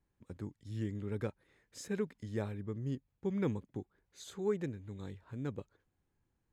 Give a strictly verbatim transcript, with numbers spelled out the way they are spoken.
ꯑꯗꯨ ꯌꯦꯡꯂꯨꯔꯒ ꯁꯔꯨꯛ ꯌꯥꯔꯤꯕ ꯃꯤ ꯄꯨꯝꯅꯃꯛꯄꯨ ꯁꯣꯏꯗꯅ ꯅꯨꯡꯉꯥꯏꯍꯟꯅꯕ